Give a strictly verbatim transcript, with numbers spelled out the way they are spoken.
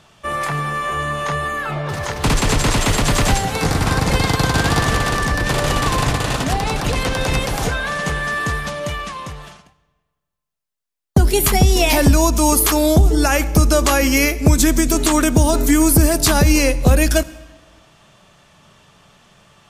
Hello दोस्तों, like तो दबाइए, मुझे भी तो थोड़े बहुत व्यूज है चाहिए। अरे कर